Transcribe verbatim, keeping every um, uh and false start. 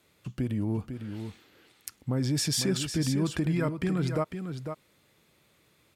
superior. superior. Mas esse ser Mas superior esse ser teria superior apenas, teria da... apenas da...